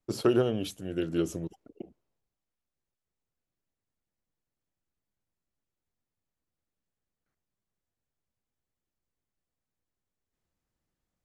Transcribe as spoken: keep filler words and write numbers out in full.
Söylememişti midir diyorsun bu.